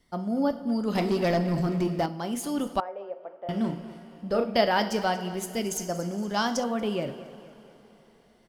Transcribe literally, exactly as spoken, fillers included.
ಮೂವತ್ತ್ಮೂರು ಹಳ್ಳಿಗಳನ್ನು ಹೊಂದಿದ್ದ ಮೈಸೂರು ಪಾಳೆಯ ಪಟ್ಟನ್ನು ದೊಡ್ಡ ರಾಜ್ಯವಾಗಿ ವಿಸ್ತರಿಸಿದವನು ರಾಜ ಒಡೆಯರ್.